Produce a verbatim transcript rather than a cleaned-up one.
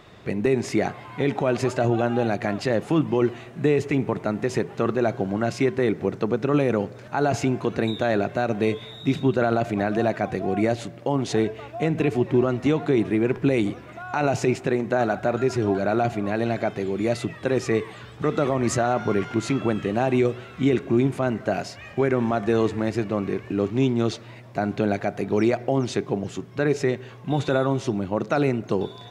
Pendencia, el cual se está jugando en la cancha de fútbol de este importante sector de la Comuna siete del Puerto Petrolero. A las cinco treinta de la tarde disputará la final de la categoría sub once entre Futuro Antioquia y River Plate. A las seis treinta de la tarde se jugará la final en la categoría sub trece, protagonizada por el Club Cincuentenario y el Club Infantas. Fueron más de dos meses donde los niños, tanto en la categoría once como sub trece, mostraron su mejor talento.